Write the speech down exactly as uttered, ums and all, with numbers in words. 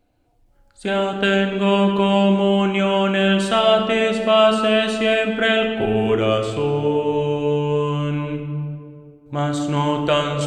Si tengo comunión, Él satisface siempre el corazón, mas no tan